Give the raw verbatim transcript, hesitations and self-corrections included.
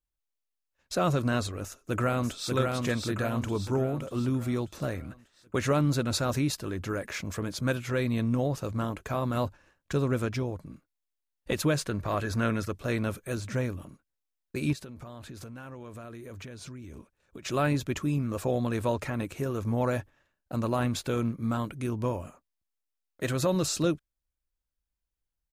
South of Nazareth, the ground slopes gently down to a broad alluvial plain, which runs in a southeasterly direction from its Mediterranean north of Mount Carmel to the River Jordan. Its western part is known as the plain of Esdraelon. The eastern part is the narrower valley of Jezreel, which lies between the formerly volcanic hill of Moreh and the limestone Mount Gilboa. It was on the slope